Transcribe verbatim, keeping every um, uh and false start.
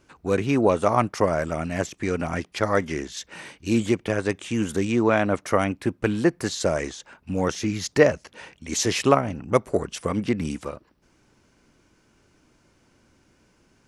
where he was on trial on espionage charges. Egypt has accused the U N of trying to politicize Morsi's death. Lisa Schlein reports from Geneva.